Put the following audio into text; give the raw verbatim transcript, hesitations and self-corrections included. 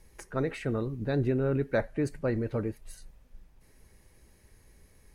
connectional than generally practiced by Methodists.